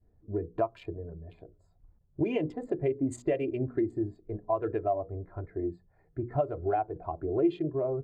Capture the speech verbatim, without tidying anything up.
reduction in emissions. We anticipate these steady increases in other developing countries because of rapid population growth,